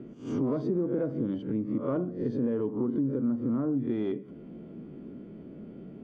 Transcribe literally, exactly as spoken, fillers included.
Su base de operaciones principal es el Aeropuerto Internacional de